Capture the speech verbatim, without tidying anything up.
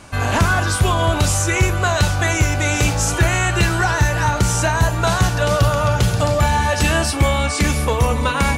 I just wanna see my baby standing right outside my door. Oh, I just want you for my